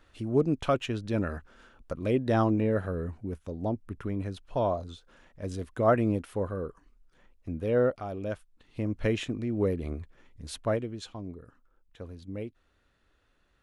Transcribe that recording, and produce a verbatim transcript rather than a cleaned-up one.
He wouldn't touch his dinner, but laid down near her with the lump between his paws, as if guarding it for her. And there I left him patiently waiting, in spite of his hunger, till his mate